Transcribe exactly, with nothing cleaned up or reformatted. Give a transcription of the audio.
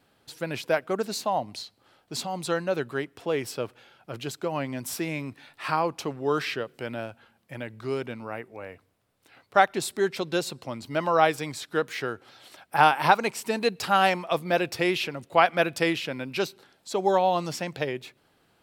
finish that, go to the Psalms. The Psalms are another great place of, of just going and seeing how to worship in a, in a good and right way. Practice spiritual disciplines, memorizing Scripture. Uh, have an extended time of meditation, of quiet meditation. And just so we're all on the same page,